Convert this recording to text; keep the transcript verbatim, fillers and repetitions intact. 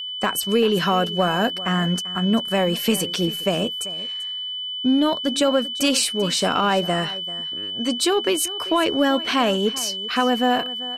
That's really hard work and I'm not very physically fit. Not the job of dishwasher either. The job is quite well paid. However,